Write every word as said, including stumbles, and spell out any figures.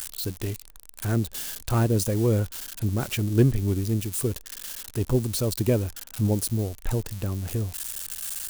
said Dick, and, tired as they were, and Matcham limping with his injured foot, they pulled themselves together and once more pelted down the hill.